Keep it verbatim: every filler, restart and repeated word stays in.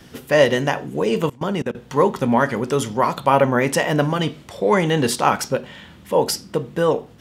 The Fed and that wave of money that broke the market with those rock bottom rates and the money pouring into stocks. But folks, the bill